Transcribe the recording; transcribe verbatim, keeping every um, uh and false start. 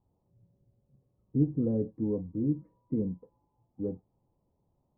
This led to a brief stint with